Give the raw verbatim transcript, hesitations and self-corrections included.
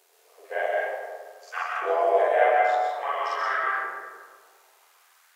Okay? It's not all that happens is one trigger.